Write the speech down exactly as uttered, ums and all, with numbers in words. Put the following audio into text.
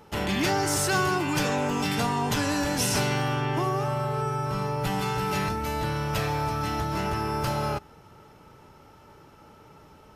Yes, I will call this home.